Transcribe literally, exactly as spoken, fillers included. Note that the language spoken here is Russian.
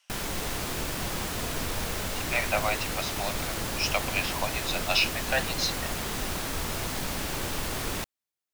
Теперь давайте посмотрим, что происходит за нашими границами.